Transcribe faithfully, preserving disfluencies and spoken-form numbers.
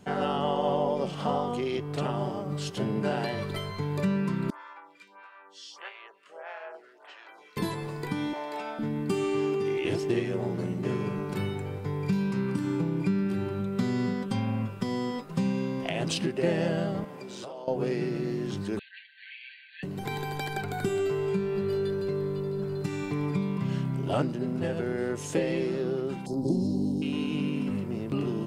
All the honky-tonks tonight. Say a prayer or two, if they only knew. Amsterdam's always good. London never failed to leave me blue.